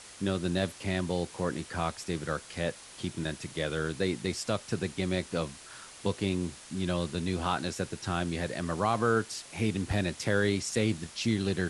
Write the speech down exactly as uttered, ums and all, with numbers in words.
you know, the Neve Campbell, Courtney Cox, David Arquette, keeping them together. They they stuck to the gimmick of booking, you know, the new hotness at the time. You had Emma Roberts, Hayden Panettiere, Save the Cheerleader